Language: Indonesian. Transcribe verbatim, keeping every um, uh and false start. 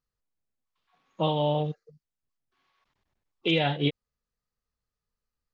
Oh, iya, iya.